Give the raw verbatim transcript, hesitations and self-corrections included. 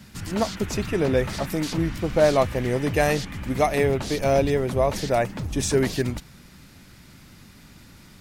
Not particularly. I think we prepare like any other game. We got here a bit earlier as well today, just so we can